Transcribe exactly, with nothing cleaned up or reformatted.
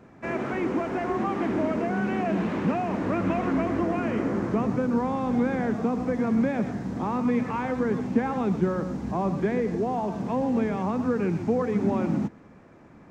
What they were looking for, there it is. No, front motor goes away. Something wrong there, something amiss on the Irish Challenger of Dave Walsh, only one hundred forty-one.